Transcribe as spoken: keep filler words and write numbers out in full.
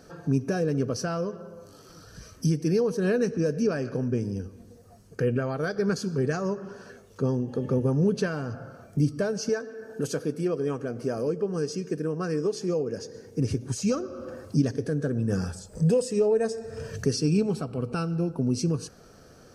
mitad del año pasado y teníamos una gran expectativa del convenio. Pero la verdad que me ha superado con, con, con mucha distancia los objetivos que teníamos planteado. Hoy podemos decir que tenemos más de doce obras en ejecución y las que están terminadas. doce obras que seguimos aportando, como hicimos